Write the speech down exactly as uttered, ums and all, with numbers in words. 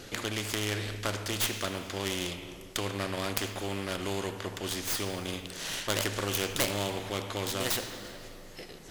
e quelli che partecipano poi tornano anche con loro proposizioni, qualche progetto Beh, nuovo, qualcosa? Adesso,